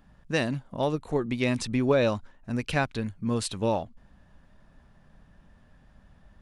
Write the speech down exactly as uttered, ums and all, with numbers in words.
Then all the court began to bewail, and the captain most of all.